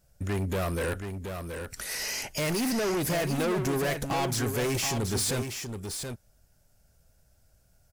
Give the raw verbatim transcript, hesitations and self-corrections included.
bring down there. Bring down there. And even though we've had no direct observation of the center of the center